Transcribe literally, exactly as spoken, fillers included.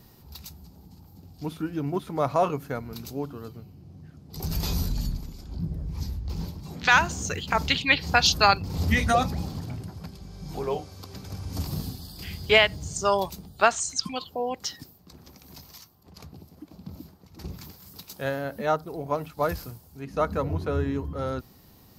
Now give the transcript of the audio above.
Musst du, ihr musst du mal Haare färben in Rot oder so. Was? Ich hab dich nicht verstanden. Gegner! Hallo? Jetzt so. Was ist mit Rot? Äh, er hat eine orange-weiße. Ich sagte, da muss er äh,